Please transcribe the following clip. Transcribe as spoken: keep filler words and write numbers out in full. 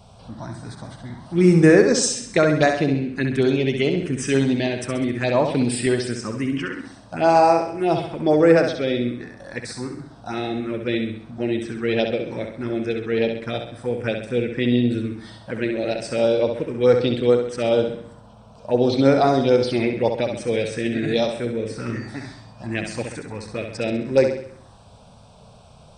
playing first class cricket. Were you nervous going back and, and doing it again, considering the amount of time you've had off and the seriousness of the injury? Uh, no, my rehab's been excellent. Um, I've been wanting to rehab it like no one's ever rehabbed a calf before. I've had third opinions and everything like that, so I've put the work into it. So I was ner- only nervous when I rocked up and saw how sandy the outfield was um, and how soft it was. But um, leg